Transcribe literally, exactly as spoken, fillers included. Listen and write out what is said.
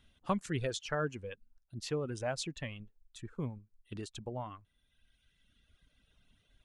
Humphrey has charge of it until it is ascertained to whom it is to belong.